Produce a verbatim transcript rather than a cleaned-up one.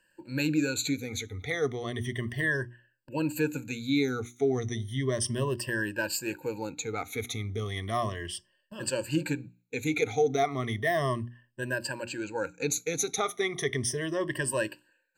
maybe those two things are comparable. And if you compare one-fifth of the year for the U S military, that's the equivalent to about fifteen billion dollars. Huh. And so if he could if he could hold that money down, then that's how much he was worth. It's it's a tough thing to consider, though, because, like,